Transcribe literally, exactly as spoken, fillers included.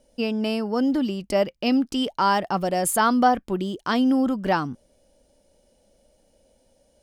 ಎಣ್ಣೆ ಒಂದು ಲೀಟರ್ ಎಂ.ಟಿ.ಆರ್. ಅವರ ಸಾಂಬಾರ್ ಪುಡಿ ಐನೂರು ಗ್ರಾಂ.